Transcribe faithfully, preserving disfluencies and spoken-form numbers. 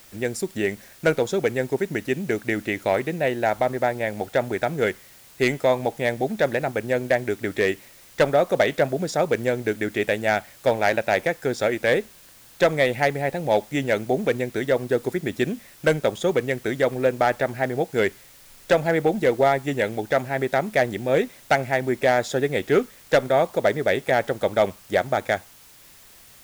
bệnh nhân xuất viện, nâng tổng số bệnh nhân Covid mười chín được điều trị khỏi đến nay là ba mươi ba nghìn một trăm mười tám người. Hiện còn một nghìn bốn trăm lẻ năm bệnh nhân đang được điều trị, trong đó có bảy trăm bốn mươi sáu bệnh nhân được điều trị tại nhà, còn lại là tại các cơ sở y tế. Trong ngày hai mươi hai tháng một, ghi nhận bốn bệnh nhân tử vong do Covid mười chín, nâng tổng số bệnh nhân tử vong lên ba trăm hai mươi mốt người. Trong hai mươi bốn giờ qua, ghi nhận một trăm hai mươi tám ca nhiễm mới, tăng hai mươi ca so với ngày trước, trong đó có bảy mươi bảy ca trong cộng đồng, giảm ba ca.